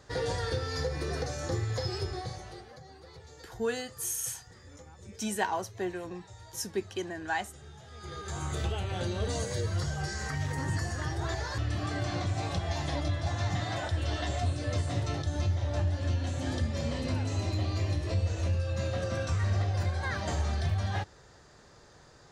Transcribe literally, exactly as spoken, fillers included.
Puls dieser Ausbildung zu beginnen, weißt du?